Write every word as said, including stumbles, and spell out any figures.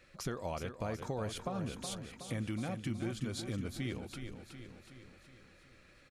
their audit by correspondence and do not do business in the field.